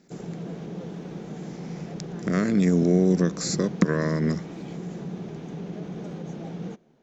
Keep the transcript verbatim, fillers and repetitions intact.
ани лорак сопрано